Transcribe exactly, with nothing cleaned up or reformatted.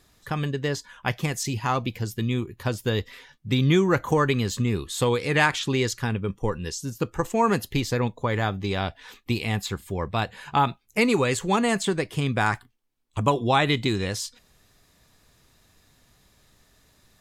come into this. I can't see how, because the new because the the new recording is new, so it actually is kind of important. This is the performance piece I don't quite have the uh the answer for, but um anyways, one answer that came back about why to do this.